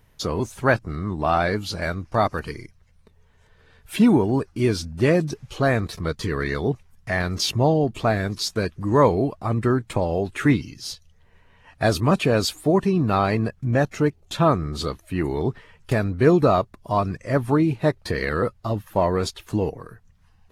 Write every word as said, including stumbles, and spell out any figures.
so threaten lives and property. Fuel is dead plant material and small plants that grow under tall trees. As much as forty-nine metric tons of fuel can build up on every hectare of forest floor.